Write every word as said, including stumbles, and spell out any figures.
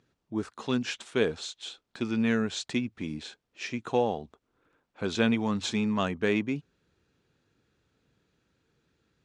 With clenched fists, to the nearest teepees, she called, "Has anyone seen my baby?"